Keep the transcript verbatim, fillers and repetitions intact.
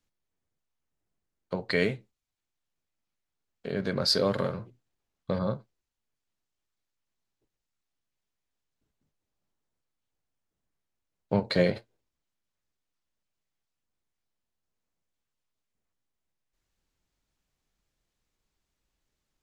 Ok, es demasiado raro. Ajá. Ok,